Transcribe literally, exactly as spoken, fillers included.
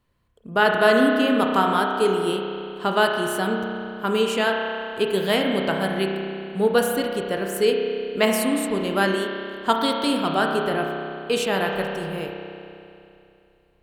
بادبانی کے مقامات کے لیے ہوا کی سمت ہمیشہ ایک غیر متحرک مبصر کی طرف سے محسوس ہونے والی حقیقی ہوا کی طرف اشارہ کرتی ہے۔